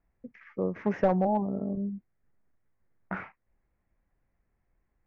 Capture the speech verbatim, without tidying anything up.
F- foncièrement, euh,